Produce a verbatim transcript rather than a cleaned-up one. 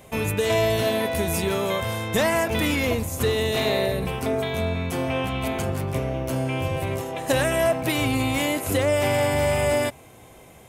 Was there 'cause you're happy instead. Happy instead.